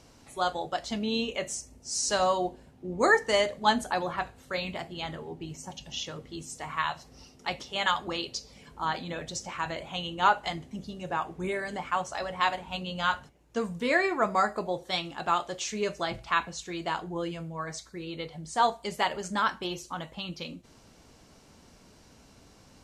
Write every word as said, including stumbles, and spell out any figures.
level, but to me it's so worth it. Once I will have it framed at the end, it will be such a showpiece to have. I cannot wait, uh, you know, just to have it hanging up and thinking about where in the house I would have it hanging up. The very remarkable thing about the Tree of Life tapestry that William Morris created himself is that it was not based on a painting.